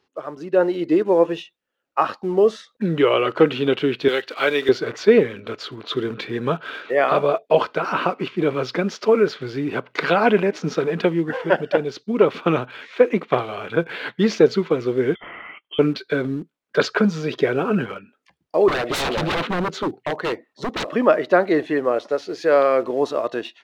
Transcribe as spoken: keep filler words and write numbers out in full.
Haben Sie da 'ne Idee, worauf ich achten muss? Ja, da könnte ich Ihnen natürlich direkt einiges erzählen dazu zu dem Thema. Ja. Aber auch da habe ich wieder was ganz Tolles für Sie. Ich habe grade letztens ein Interview geführt mit Dennis Buder von der Pfennigparade, wie es der Zufall so will. Und, ähm, das können Sie sich gerne anhören. Oh, da habe ich die Aufnahme zu. Okay, super, prima. Ich danke Ihnen vielmals. Das ist ja großartig.